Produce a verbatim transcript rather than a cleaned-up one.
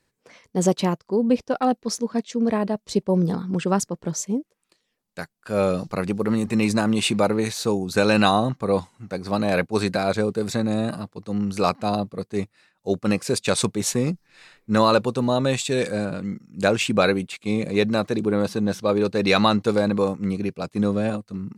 Na začátku bych to ale posluchačům ráda připomněla. Můžu vás poprosit? Tak pravděpodobně ty nejznámější barvy jsou zelená pro takzvané repozitáře otevřené a potom zlatá pro ty open access časopisy. No ale potom máme ještě další barvičky. Jedna tedy budeme se dnes bavit o té diamantové nebo někdy platinové, o tom